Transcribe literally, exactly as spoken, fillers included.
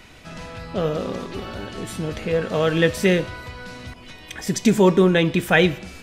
uh, it's not here, or let's say sixty-four to ninety-five,